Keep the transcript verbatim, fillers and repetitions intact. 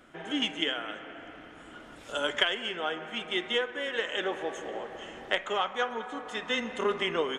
Invidia, eh, Caino ha invidia di Abele e lo fa fuori. Ecco, abbiamo tutti dentro di noi